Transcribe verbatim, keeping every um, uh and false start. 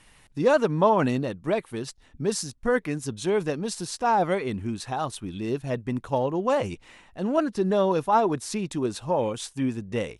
The other morning at breakfast, Missus Perkins observed that Mister Stiver, in whose house we live, had been called away, and wanted to know if I would see to his horse through the day.